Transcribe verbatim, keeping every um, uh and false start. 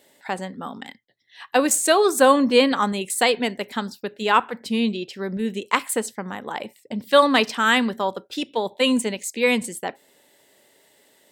present moment. I was so zoned in on the excitement that comes with the opportunity to remove the excess from my life and fill my time with all the people, things, and experiences that